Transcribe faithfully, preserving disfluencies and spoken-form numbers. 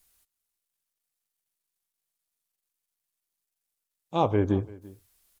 Ah, vedi.